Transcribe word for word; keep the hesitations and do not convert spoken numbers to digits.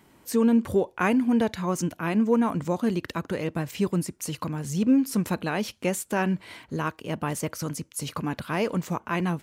Pro hunderttausend Einwohner und Woche liegt aktuell bei vierundsiebzig Komma sieben. Zum Vergleich, gestern lag er bei sechsundsiebzig Komma drei und vor einer